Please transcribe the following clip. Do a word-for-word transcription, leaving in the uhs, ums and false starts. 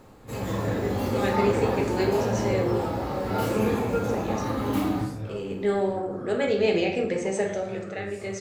Una crisis que tuvimos hace unos dos años. Eh, no, no me animé, mirá que empecé a hacer todos los trámites